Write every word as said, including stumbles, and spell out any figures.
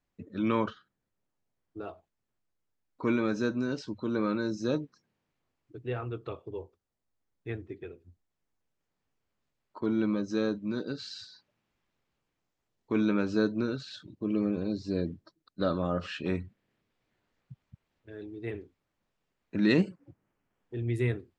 النور. لا. كل ما زاد نقص وكل ما نقص زاد. بتلاقيه عند بتاع الخضار. هنت كده. كل ما زاد نقص. كل ما زاد نقص وكل ما نقص زاد. لا ما اعرفش ايه. الميزان. الايه؟ الميزان.